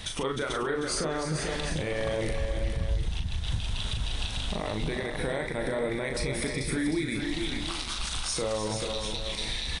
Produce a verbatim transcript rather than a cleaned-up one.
Floated down the river some, and I'm digging a crack, and I got a nineteen fifty-three Wheatie. So.